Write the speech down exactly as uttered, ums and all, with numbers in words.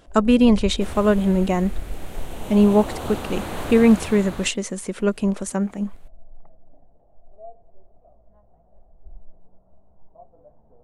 Obediently she followed him again, and he walked quickly, peering through the bushes as if looking for something.